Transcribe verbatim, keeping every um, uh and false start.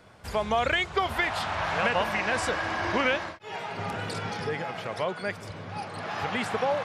Van Marinkovic. Ja, met de finesse. Goed hè? Tegen Absha Bouknecht. Verliest de bal.